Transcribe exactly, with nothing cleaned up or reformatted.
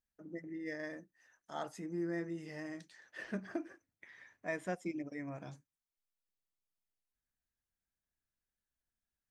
में भी है, आरसीबी में भी है। ऐसा सीन है भाई हमारा।